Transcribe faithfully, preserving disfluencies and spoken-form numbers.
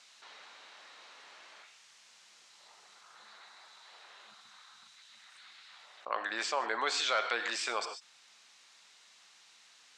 En glissant, mais moi aussi j'arrête pas de glisser dans ça.